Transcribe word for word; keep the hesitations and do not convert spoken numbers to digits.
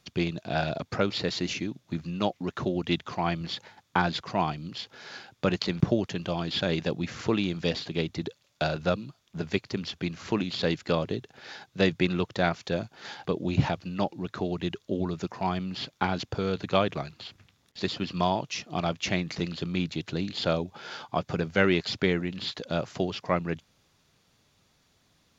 It's been a, a process issue. We've not recorded crimes as crimes, but it's important, I say, that we fully investigated uh, them. The victims have been fully safeguarded. They've been looked after, but we have not recorded all of the crimes as per the guidelines. This was March, and I've changed things immediately. So I've put a very experienced uh, force crime